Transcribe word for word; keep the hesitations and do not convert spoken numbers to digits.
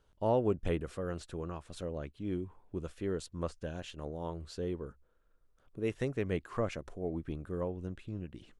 All would pay deference to an officer like you, with a fierce mustache and a long saber. But they think they may crush a poor weeping girl with impunity.